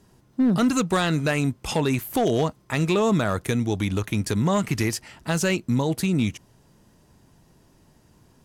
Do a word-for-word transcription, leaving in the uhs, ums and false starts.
Hmm. Under the brand name Poly four, Anglo American will be looking to market it as a multi-nutrient